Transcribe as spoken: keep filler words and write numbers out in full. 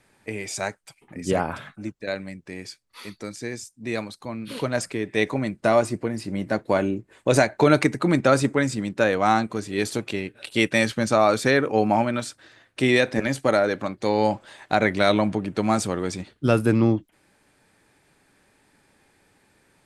Exacto, Ya. exacto, literalmente eso. Entonces, digamos, con, con las que te he comentado así por encimita, ¿cuál? O sea, con lo que te he comentado así por encimita de bancos y esto, ¿qué, qué tenés pensado hacer? O más o menos, ¿qué idea tenés para de pronto arreglarla un poquito más o algo así? Las de Nu,